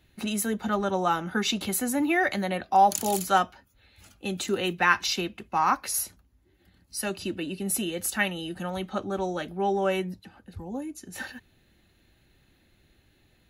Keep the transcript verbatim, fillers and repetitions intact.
You can easily put a little um, Hershey Kisses in here, and then it all folds up into a bat-shaped box. So cute, but you can see it's tiny. You can only put little like Rolloids, Rolloids? Is that